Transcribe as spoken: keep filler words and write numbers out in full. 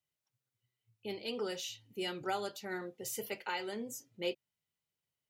In English, the umbrella term Pacific Islands may